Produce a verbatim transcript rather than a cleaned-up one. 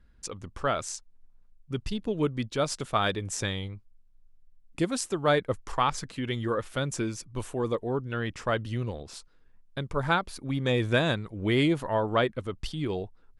of the press, the people would be justified in saying, "Give us the right of prosecuting your offenses before the ordinary tribunals, and perhaps we may then waive our right of appeal